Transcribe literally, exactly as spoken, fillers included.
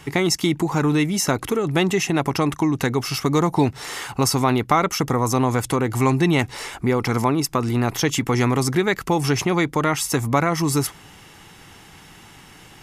Amerykański Pucharu Davisa, który odbędzie się na początku lutego przyszłego roku. Losowanie par przeprowadzono we wtorek w Londynie. Biało-czerwoni spadli na trzeci poziom rozgrywek po wrześniowej porażce w barażu ze